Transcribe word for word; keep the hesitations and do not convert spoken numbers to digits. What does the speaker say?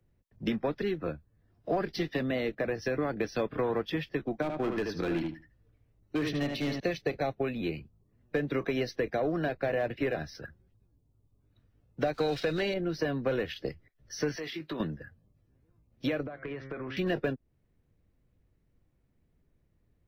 Dimpotrivă, orice femeie care se roagă sau prorocește cu capul dezvălit, își necinstește capul ei, pentru că este ca una care ar fi rasă. Dacă o femeie nu se învălește, să se și tundă, iar dacă este rușine pentru